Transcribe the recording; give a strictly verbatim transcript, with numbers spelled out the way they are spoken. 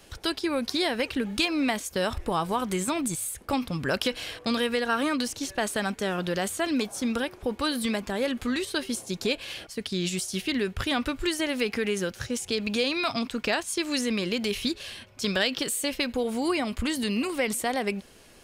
Tokiwoki avec le Game Master pour avoir des indices quand on bloque. On ne révélera rien de ce qui se passe à l'intérieur de la salle, mais Team Break propose du matériel plus sophistiqué, ce qui justifie le prix un peu plus élevé que les autres escape games. En tout cas, si vous aimez les défis, Team Break c'est fait pour vous, et en plus de nouvelles salles avec